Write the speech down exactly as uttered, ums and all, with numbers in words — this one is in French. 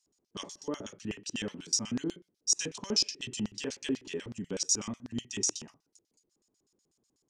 Parfois appelée pierre de Saint-Leu, cette roche est une pierre calcaire du bassin lutècien.